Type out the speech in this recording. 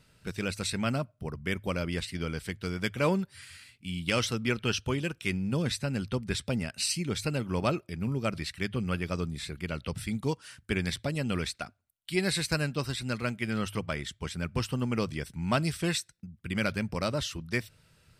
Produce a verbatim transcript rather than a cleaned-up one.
especial esta semana por ver cuál había sido el efecto de The Crown. Y ya os advierto, spoiler, que no está en el top de España. Sí lo está en el global, en un lugar discreto, no ha llegado ni siquiera al top cinco, pero en España no lo está. ¿Quiénes están entonces en el ranking de nuestro país? Pues en el puesto número diez, Manifest, primera temporada, su décima